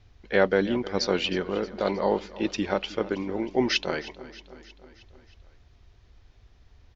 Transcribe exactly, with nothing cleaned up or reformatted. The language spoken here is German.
Air Berlin-Passagiere dann auf Etihad-Verbindungen umsteigen.